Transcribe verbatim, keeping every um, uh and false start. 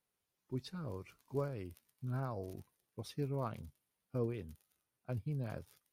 Bwytäwr, gwe, ngawl, rhoshirwaun, hywyn, anhunedd.